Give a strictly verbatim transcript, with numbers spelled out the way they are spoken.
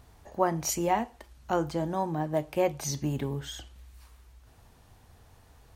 Seqüenciat el genoma d'aquests virus.